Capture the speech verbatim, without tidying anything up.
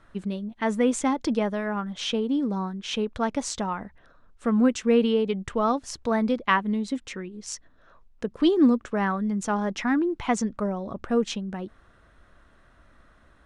evening as they sat together on a shady lawn shaped like a star, from which radiated twelve splendid avenues of trees. The queen looked round and saw a charming peasant girl approaching by